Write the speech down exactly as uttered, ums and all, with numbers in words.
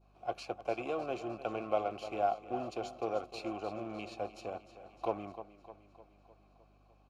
Acceptaria un Ajuntament valencià un gestor d'arxius amb un missatge com